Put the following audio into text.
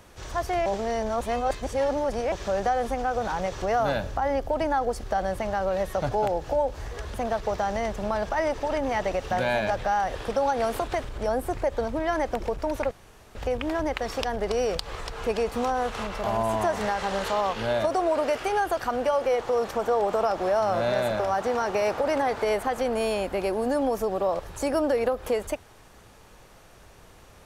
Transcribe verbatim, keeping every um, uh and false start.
사실 별다른 생각은 안 했고요. 네. 빨리 골인 하고 싶다는 생각을 했었고 골 생각보다는 정말 빨리 골인 해야 되겠다는 네. 생각과 그동안 연습했, 연습했던 훈련했던 고통스럽게 훈련했던 시간들이 되게 주말처럼 어. 스쳐 지나가면서 네. 저도 모르게 뛰면서 감격에 또 젖어오더라고요. 네. 그래서 또 마지막에 골인할 때 사진이 되게 우는 모습으로 지금도 이렇게 책